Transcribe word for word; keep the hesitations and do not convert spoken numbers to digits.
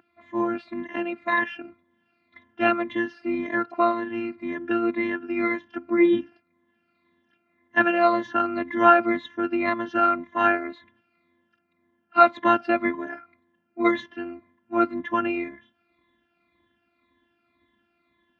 force in any fashion damages the air quality, the ability of the earth to breathe. Emmett Ellis on the drivers for the Amazon fires. Hotspots everywhere, worst in more than twenty years.